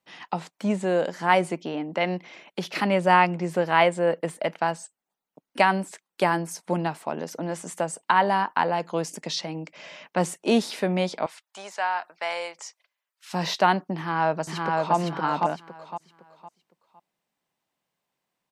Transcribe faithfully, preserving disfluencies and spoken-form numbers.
auf diese Reise gehen. Denn ich kann dir sagen, diese Reise ist etwas ganz, ganz Wundervolles. Und es ist das aller, allergrößte Geschenk, was ich für mich auf dieser Welt verstanden habe, was ich bekommen habe.